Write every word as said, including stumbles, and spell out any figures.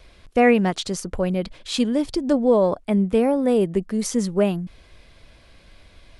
Very much disappointed, she lifted the wool, and there lay the goose's wing.